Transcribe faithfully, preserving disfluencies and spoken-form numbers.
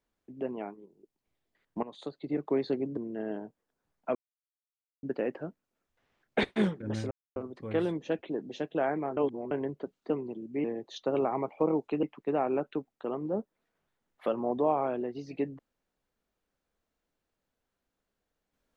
جدا يعني. منصات كتير كويسة جدا آه، بتاعتها. بس تمام. لو بتتكلم كويس. بشكل بشكل عام عن موضوع ان انت من البيت تشتغل عمل حر وكده وكده على اللابتوب والكلام ده، فالموضوع لذيذ جدا.